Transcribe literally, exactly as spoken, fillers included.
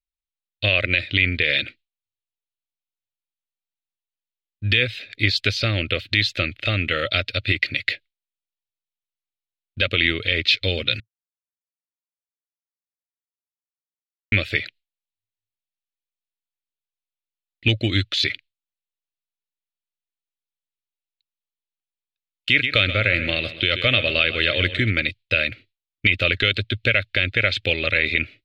Arne Lindén. Death is the sound of distant thunder at a picnic. W H Auden. Timothy. Luku yksi. Kirkkain värein maalattuja kanavalaivoja oli kymmenittäin. Niitä oli köytetty peräkkäin teräspollareihin,